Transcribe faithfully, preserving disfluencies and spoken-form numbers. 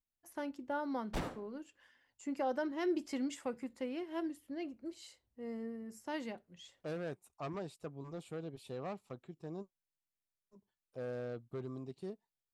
sanki daha mantıklı olur. Çünkü adam hem bitirmiş fakülteyi hem üstüne gitmiş e, staj yapmış. Evet ama işte bunda şöyle bir şey var. Fakültenin e, bölümündeki